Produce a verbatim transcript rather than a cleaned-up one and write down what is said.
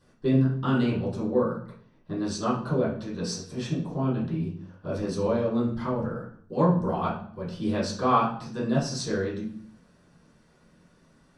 been unable to work and has not collected a sufficient quantity of his oil and powder, or brought what he has got to the necessary